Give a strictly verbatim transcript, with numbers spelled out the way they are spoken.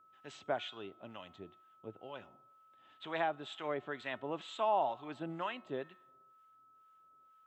especially anointed with oil. So we have the story, for example, of Saul, who was anointed